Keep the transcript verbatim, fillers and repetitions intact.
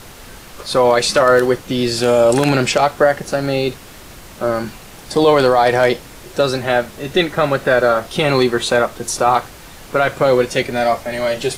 So I started with these uh, aluminum shock brackets I made um, to lower the ride height. It doesn't have, it didn't come with that uh, cantilever setup that's stock, but I probably would have taken that off anyway. Just